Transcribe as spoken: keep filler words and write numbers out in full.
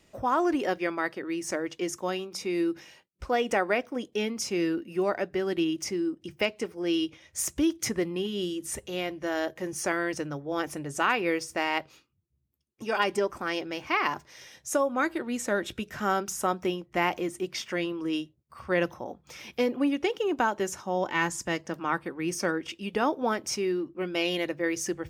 quality of your market research is going to play directly into your ability to effectively speak to the needs and the concerns and the wants and desires that your ideal client may have. So market research becomes something that is extremely critical. And when you're thinking about this whole aspect of market research, you don't want to remain at a very superficial